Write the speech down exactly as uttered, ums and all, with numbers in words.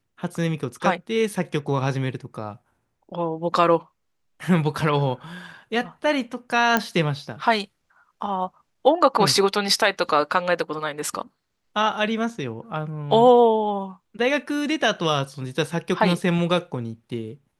初音ミクを使っはい。て作曲を始めるとか、お、ボカロ。ボカロをやっあ、たりとかしてました。はい。あ、音楽を仕はい。事にしたいとか考えたことないんですか？あ、ありますよ。あの、おー。大学出た後は、その実は作曲はい。の専門学校に行って、